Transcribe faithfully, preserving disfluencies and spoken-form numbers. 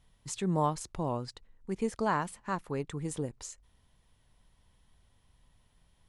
Mister Moss paused, with his glass halfway to his lips.